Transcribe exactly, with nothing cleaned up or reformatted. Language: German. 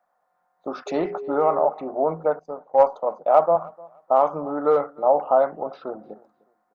Zu Steg gehören auch die Wohnplätze Forsthaus Erbach, Hasenmühle, Nauheim und Schönblick.